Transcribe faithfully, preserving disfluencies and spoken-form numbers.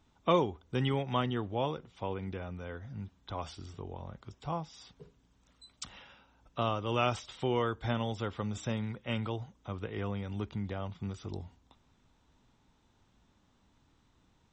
Oh, then you won't mind your wallet falling down there, and tosses the wallet. Goes, toss. Uh, the last four panels are from the same angle of the alien looking down from this little